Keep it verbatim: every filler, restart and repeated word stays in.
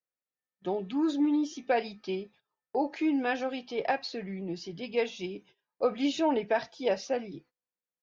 Dans douze municipalités, aucune majorité absolue ne s'est dégagée, obligeant les partis à s'allier.